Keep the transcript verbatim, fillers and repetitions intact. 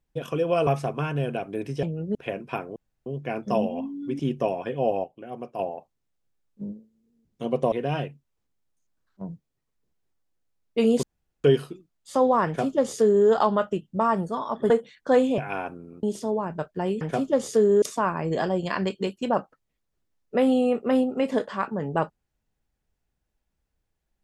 เนี่ยเขาเรียกว่าเราสามารถในระดับหนึ่งที่จะแผนผังการอืต่อวิธีมต่อให้ออกแล้วเอามาต่ออืมเอามาต่อให้ได้อืมอย่างนี้เคยสว่านครับที่จะซื้อเอามาติดบ้านก็เอาไปเคยเห็นจะอ่านมีสว่านแบบไร้ครับที่จะซื้อสายหรืออะไรเงี้ยอันเล็กๆที่แบบไม่ไม่ไม่เถอะทะเหมือนแบบ